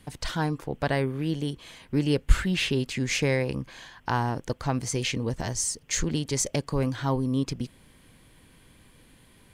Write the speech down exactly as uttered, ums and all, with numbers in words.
have time for, but I really, really appreciate you sharing uh, the conversation with us, truly just echoing how we need to be